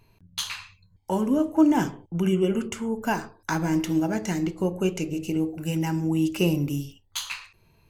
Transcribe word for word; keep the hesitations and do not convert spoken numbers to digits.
Olwokuna buli lwe lutuuka abantu nga batandika okwetegekera okugenda mu wiikendi.